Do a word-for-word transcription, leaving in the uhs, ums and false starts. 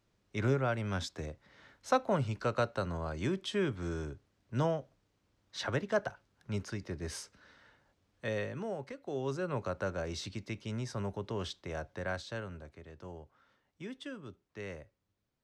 いろいろありまして、昨今引っかかったのは YouTube の喋り方についてです。えー、もう結構大勢の方が意識的にそのことをしてやってらっしゃるんだけれど、 YouTube って